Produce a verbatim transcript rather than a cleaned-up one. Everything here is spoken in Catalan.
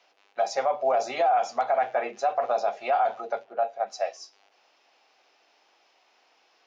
La seva poesia es va caracteritzar per desafiar el protectorat francès.